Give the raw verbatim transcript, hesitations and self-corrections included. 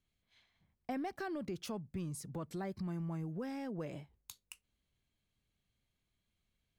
Emeka no dey chop beans but like moi moi well well.